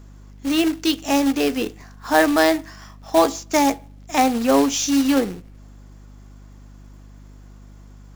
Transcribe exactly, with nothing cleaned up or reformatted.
Lim Tik En David, Herman Hochstadt and Yeo Shih Yun.